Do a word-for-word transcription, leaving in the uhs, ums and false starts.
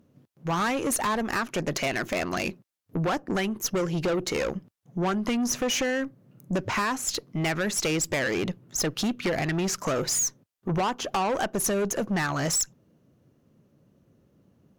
Why is Adam after the Tanner family? What lengths will he go to? One thing's for sure, the past never stays buried, so keep your enemies close. Watch all episodes of Malice